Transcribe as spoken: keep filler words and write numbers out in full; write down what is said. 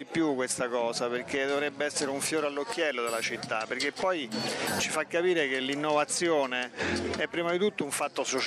di più questa cosa, perché dovrebbe essere un fiore all'occhiello della città, perché poi ci fa capire che l'innovazione è prima di tutto un fatto sociale.